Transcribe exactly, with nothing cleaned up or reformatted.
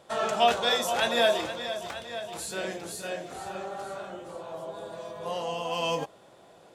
High bass, Ali Ali. Hussein, Hussein, Hussein.